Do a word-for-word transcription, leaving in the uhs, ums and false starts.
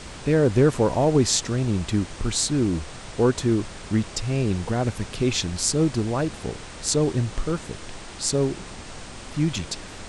They are therefore always straining to pursue or to retain gratification so delightful, so imperfect, so fugitive.